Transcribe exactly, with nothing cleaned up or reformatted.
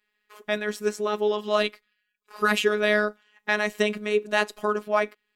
And there's this level of, like, pressure there. And I think maybe that's part of why